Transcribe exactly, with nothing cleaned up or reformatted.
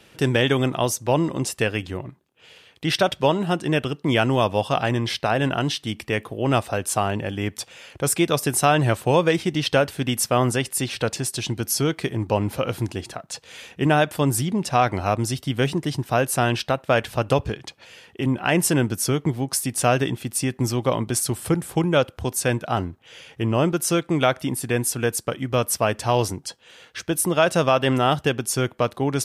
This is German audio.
Meldungen aus Bonn und der Region. Die Stadt Bonn hat in der dritten Januarwoche einen steilen Anstieg der Corona-Fallzahlen erlebt. Das geht aus den Zahlen hervor, welche die Stadt für die zweiundsechzig statistischen Bezirke in Bonn veröffentlicht hat. Innerhalb von sieben Tagen haben sich die wöchentlichen Fallzahlen stadtweit verdoppelt. In einzelnen Bezirken wuchs die Zahl der Infizierten sogar um bis zu fünfhundert Prozent an. In neun Bezirken lag die Inzidenz zuletzt bei über zweitausend. Spitzenreiter war demnach der Bezirk Bad Godesberg